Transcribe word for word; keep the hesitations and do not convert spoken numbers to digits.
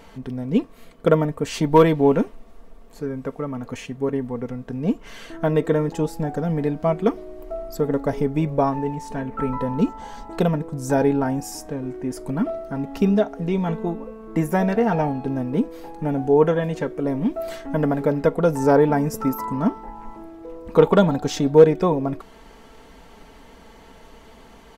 ఉంటుందండి. ఇక్కడ మనకు షిబోరి బోర్డర్, సో ఇదంతా కూడా మనకు షిబోరి బోర్డర్ ఉంటుంది. అండ్ ఇక్కడ చూస్తున్నాయి కదా మిడిల్ పార్ట్లో, సో ఇక్కడ ఒక హెవీ బాందిని స్టైల్ ప్రింట్ అండి. ఇక్కడ మనకు జరీ లైన్స్ స్టైల్ తీసుకున్నాం. అండ్ కింద ఇది మనకు డిజైనరే అలా ఉంటుందండి, మనం బోర్డర్ అని చెప్పలేము. అండ్ మనకు అంతా కూడా జరీ లైన్స్ తీసుకున్నాం. ఇక్కడ కూడా మనకు షిబోరితో మనకు